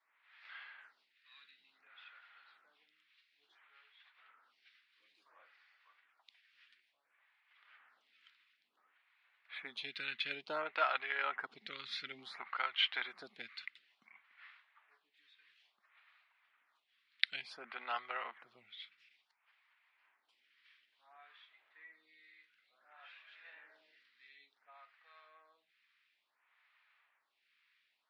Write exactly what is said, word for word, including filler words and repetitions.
Šričejtana Charitamrita, Adhyaya, kapitola sedm, sloka čtyřicet pět. I said the number of the verse.